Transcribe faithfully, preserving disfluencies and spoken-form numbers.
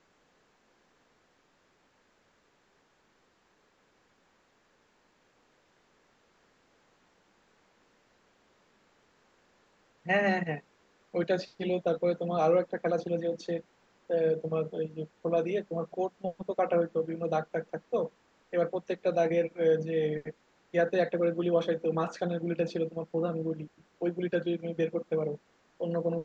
হ্যাঁ হ্যাঁ হ্যাঁ, ওইটা ছিল। তারপরে তোমার আরো একটা খেলা ছিল যে হচ্ছে আহ, তোমার ওই যে খোলা দিয়ে তোমার কোট মতো কাটা হইতো, বিভিন্ন দাগ টাগ থাকতো। এবার প্রত্যেকটা দাগের আহ, যে ইয়াতে একটা করে গুলি বসাইতো, মাঝখানের গুলিটা ছিল তোমার প্রধান গুলি। ওই গুলিটা যদি তুমি বের করতে পারো অন্য কোনো